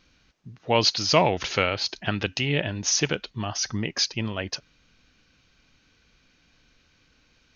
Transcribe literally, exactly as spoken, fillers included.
was dissolved first and the deer and civet musk mixed in later.